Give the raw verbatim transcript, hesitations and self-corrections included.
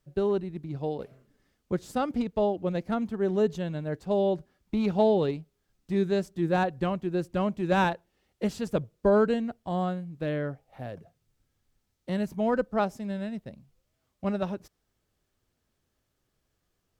ability to be holy, which some people, when they come to religion and they're told, be holy, do this, do that, don't do this, don't do that, it's just a burden on their head. And it's more depressing than anything. One of the